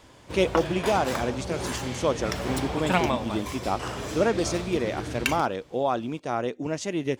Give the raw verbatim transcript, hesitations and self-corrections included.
che obbligare a registrarsi su un social con un documento di identità dovrebbe servire a fermare o a limitare una serie di